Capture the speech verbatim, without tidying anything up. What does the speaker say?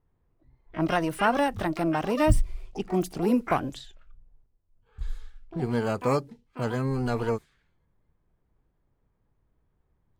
En Ràdio Fabra trenquem barreres i construïm ponts. Primer de tot, farem una breu